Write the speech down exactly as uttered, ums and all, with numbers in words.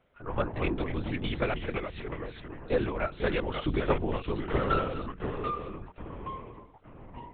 hanno mantenuto positiva la segnalazione. E allora saliamo subito a bordo.